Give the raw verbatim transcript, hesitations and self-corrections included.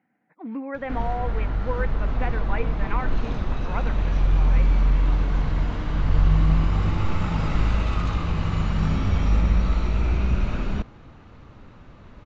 Lure them all with words of a better life than our king's brother has supplied.